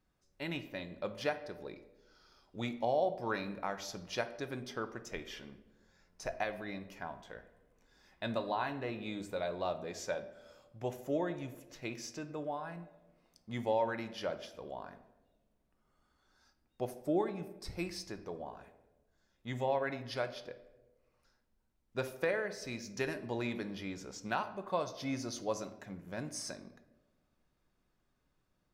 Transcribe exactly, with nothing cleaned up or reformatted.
anything objectively. We all bring our subjective interpretation to every encounter. And the line they used that I love, they said, before you've tasted the wine, you've already judged the wine. Before you've tasted the wine, you've already judged it. The Pharisees didn't believe in Jesus, not because Jesus wasn't convincing,